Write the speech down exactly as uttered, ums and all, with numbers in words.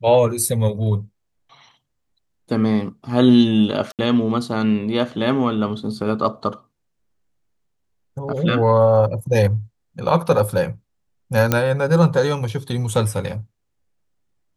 اه لسه موجود. تمام. هل أفلامه مثلا دي أفلام ولا مسلسلات أكتر؟ أفلام. هو افلام، الاكتر افلام. يعني أنا نادرا تقريبا ما شفت ليه مسلسل يعني.